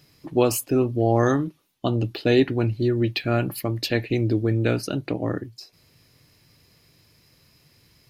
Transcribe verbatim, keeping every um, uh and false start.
It was still warm on the plate when he returned from checking the windows and doors.